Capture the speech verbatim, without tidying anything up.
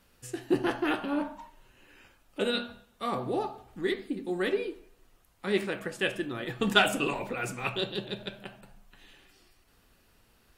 I don't. Oh, what? Really? Already? Oh yeah, because I pressed F, didn't I? That's a lot of plasma.